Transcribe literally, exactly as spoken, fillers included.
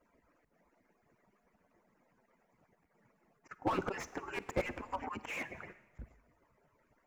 Сколько стоит Apple Watch?